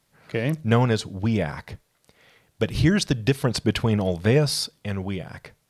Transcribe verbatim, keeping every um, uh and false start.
okay, known as WEAC. But here's the difference between Ulvaeus and WEAC.